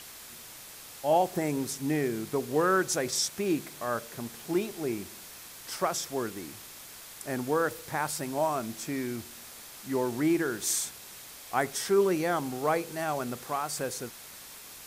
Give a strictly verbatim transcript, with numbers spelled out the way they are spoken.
all things new. The words I speak are completely trustworthy and worth passing on to your readers. I truly am right now in the process of